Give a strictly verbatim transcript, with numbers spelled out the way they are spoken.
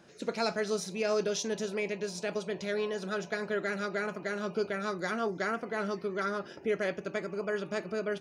Supercalifragilisticexpialidocious disestablishmentarianism, hundred ground critter, groundhog, groundhog, groundhog, cook, groundhog, groundhog, groundhog, groundhog, cook, groundhog, Peter Pan, put the peck of peck of birds, a peck of peck of birds.